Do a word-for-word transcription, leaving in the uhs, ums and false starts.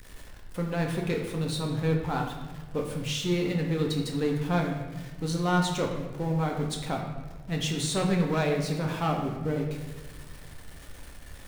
From no forgetfulness on her part, but from sheer inability to leave home, was the last drop of poor Margaret's cup, and she was sobbing away as if her heart would break.